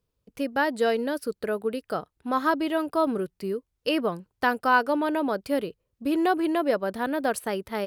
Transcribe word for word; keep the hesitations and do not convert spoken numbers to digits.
ଥିବା ଜୈନ ସୂତ୍ରଗୁଡ଼ିକ ମହାବୀରଙ୍କ ମୃତ୍ୟୁ ଏବଂ ତାଙ୍କ ଆଗମନ ମଧ୍ୟରେ ଭିନ୍ନ ଭିନ୍ନ ବ୍ୟବଧାନ ଦର୍ଶାଇଥାଏ ।